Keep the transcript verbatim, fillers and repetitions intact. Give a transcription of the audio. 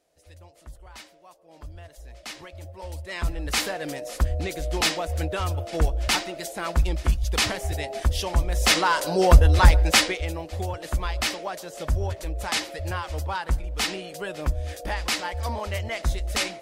Don't subscribe to our form of medicine. Breaking flows down in the sediments. Niggas doing what's been done before. I think it's time we impeach the precedent. Show them it's a lot more to life than spitting on cordless mics. So I just avoid them types that not robotically but need rhythm. Pat was like, I'm on that next shit, Tay.